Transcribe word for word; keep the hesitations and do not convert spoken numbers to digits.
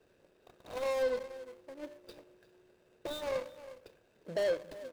boat, boat.